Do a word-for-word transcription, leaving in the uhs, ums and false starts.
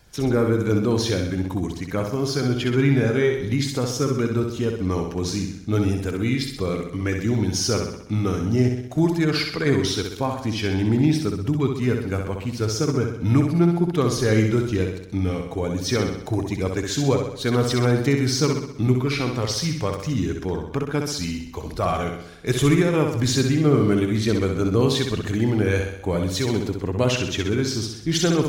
Të nga vetë vendosja Albin Kurti ka thënë se në qeverinë e re lista sërbe do të jetë në opozit. Në një intervistë për mediumin sërb në një, Kurti është shprehu se fakti që një ministër duhet të jetë nga pakica sërbe nuk nënkupton se ai do të jetë në koalicion. Kurti ka theksuar se nacionaliteti sërb nuk është antarësi partije, por përkatësi kombëtare. Ecuria rreth bisedimeve me lëvizjen vetëvendosje për krijimin e koalicionit të përbashkët qeverisës ishte në